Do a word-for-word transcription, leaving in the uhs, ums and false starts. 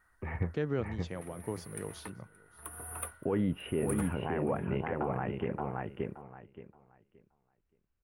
Gabriel， 你以前有玩过什么游戏吗？我以前很爱玩那个 online game，online game，online game。